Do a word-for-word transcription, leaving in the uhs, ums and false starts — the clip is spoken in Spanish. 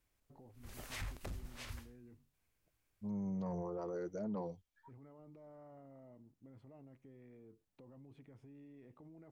Cósmica, de ellos. No, la verdad no. Es una banda venezolana que toca música así, es como una